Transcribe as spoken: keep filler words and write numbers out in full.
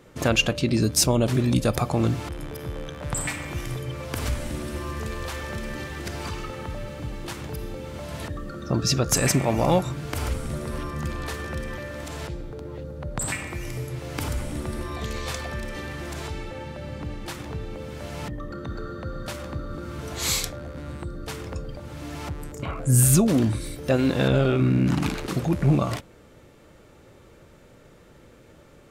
anstatt hier diese zweihundert Milliliter Packungen. So, ein bisschen was zu essen brauchen wir auch. So, dann ähm, guten Hunger.